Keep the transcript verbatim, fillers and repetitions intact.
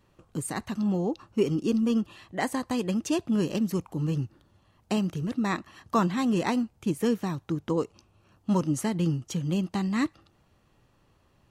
ở xã Thắng Mố, huyện Yên Minh đã ra tay đánh chết người em ruột của mình. Em thì mất mạng, còn hai người anh thì rơi vào tù tội. Một gia đình trở nên tan nát.